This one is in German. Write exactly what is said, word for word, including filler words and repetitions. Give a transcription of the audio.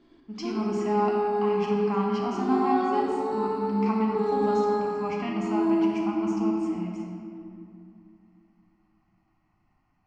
Ein Thema bisher eigentlich noch gar nicht auseinandergesetzt und kann mir nur grob was darunter vorstellen. Deshalb bin ich gespannt, was du erzählst.